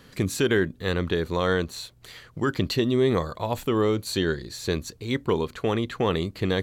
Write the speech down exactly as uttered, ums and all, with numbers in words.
Considered, and I'm Dave Lawrence. We're continuing our Off the Road series. Since April of twenty twenty, Connect